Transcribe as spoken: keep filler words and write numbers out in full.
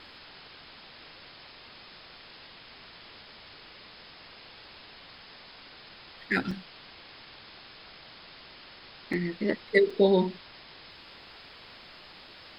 Ờ. À, thế là theo cô.